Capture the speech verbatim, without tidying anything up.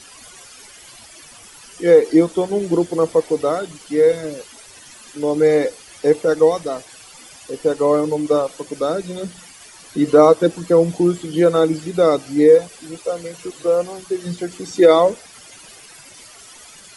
É, eu tô num grupo na faculdade que é. O nome é F H O D A. F H O é o nome da faculdade, né? E dá até porque é um curso de análise de dados. E é justamente usando a inteligência artificial